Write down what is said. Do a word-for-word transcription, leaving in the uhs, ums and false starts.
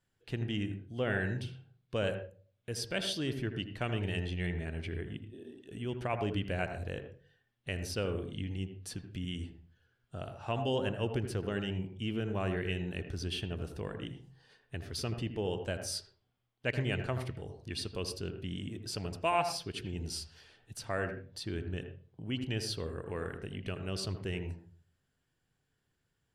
can be learned, but especially if you're becoming an engineering manager, you, you'll probably be bad at it. And so you need to be uh, humble and open to learning even while you're in a position of authority. And for some people, that's that can be uncomfortable. You're supposed to be someone's boss, which means it's hard to admit weakness or, or that you don't know something.